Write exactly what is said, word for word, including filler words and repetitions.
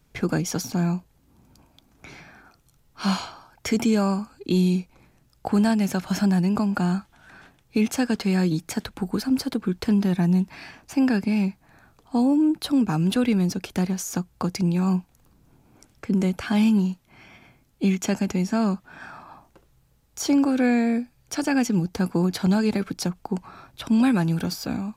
표가 있었어요. 아, 드디어 이 고난에서 벗어나는 건가? 일 차가 돼야 이 차도 보고 삼 차도 볼 텐데 라는 생각에 엄청 맘졸이면서 기다렸었거든요. 근데 다행히 일 차가 돼서 친구를 찾아가지 못하고 전화기를 붙잡고 정말 많이 울었어요.